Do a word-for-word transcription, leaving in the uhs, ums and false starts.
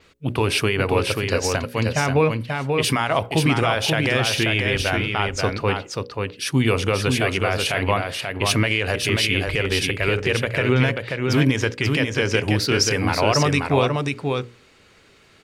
utolsó éve utolsó volt a Fidesz szempontjából, szempontjából, és már a Covid-válság első évében látszott, hogy, látszott, hogy súlyos gazdasági válság van, és a megélhetési kérdések előtérbe kerülnek. Ez úgy nézett ki, hogy kétezer-húsz őszén már harmadik volt,